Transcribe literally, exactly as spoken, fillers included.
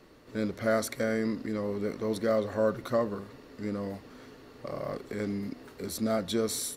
In the pass game, you know, th those guys are hard to cover, you know, uh, and it's not just